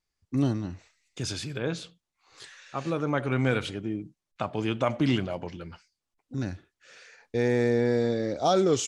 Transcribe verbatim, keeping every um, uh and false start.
Ναι, ναι. Και σε σειρές. Απλά δεν μακροημέρευσε, γιατί τα πόδια ήταν πύληνα, όπως λέμε. Ναι. Ε, άλλος